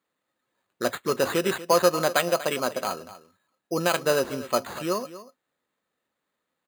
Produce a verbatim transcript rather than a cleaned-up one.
L'explotació disposa d'una tanga perimetral, un arc de desinfecció